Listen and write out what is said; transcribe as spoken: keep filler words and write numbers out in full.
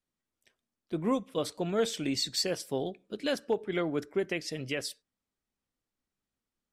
The group was commercially successful but less popular with critics and jazz.